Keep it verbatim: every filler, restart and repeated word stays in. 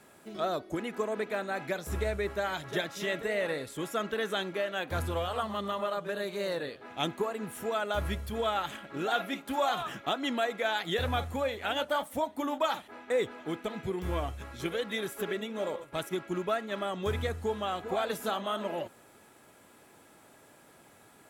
Kuni korobeka na garsiga beta giacentere soixante-treize angana kasoro ala manamara beregere. Encore une fois la victoire, la victoire. Ami Maïga, yerma koi, angata fo Kuluba. Eh, autant pour moi, je vais dire Sebeningoro parce que Kuluba nyama morike koma kwale samanoro.